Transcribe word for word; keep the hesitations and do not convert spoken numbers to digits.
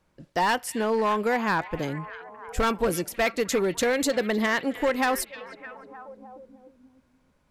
That's no longer happening. Trump was expected to return to the Manhattan courthouse